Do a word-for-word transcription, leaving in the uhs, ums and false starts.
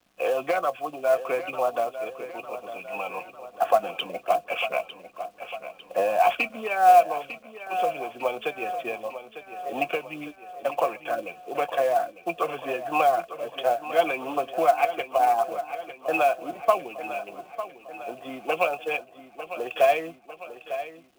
Ghana for you that creating what that's a quick put on the man. I found them to make a frat. I think we are no something as man said yes, and you can be a core retirement. Over Kaya, put on the Zuma, Ghana, you must go at the bar, and I found it. The never said, the Kai,